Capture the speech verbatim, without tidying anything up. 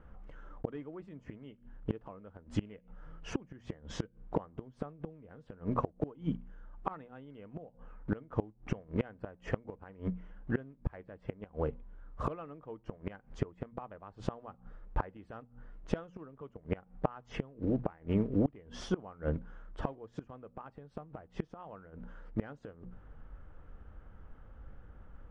我的一个微信群里也讨论得很激烈。数据显示，广东、山东两省人口过亿，二零二一年末人口总量在全国排名仍排在前两位。河南人口总量九千八百八十三万，排第三；江苏人口总量八千五百零五点四万人，超过四川的八千三百七十二万人，两省